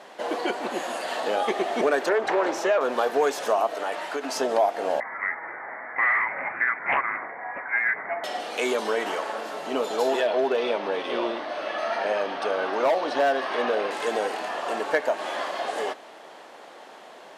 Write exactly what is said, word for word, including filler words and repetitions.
Yeah. When I turned twenty-seven, my voice dropped and I couldn't sing rock and roll. A M radio, you know, the old yeah. old A M radio, mm-hmm. and uh, we always had it in the in the in the pickup.